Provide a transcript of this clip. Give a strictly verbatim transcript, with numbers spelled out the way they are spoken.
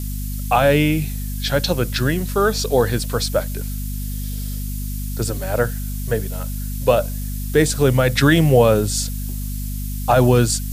I should I tell the dream first or his perspective? Does it matter? Maybe not. But basically my dream was I was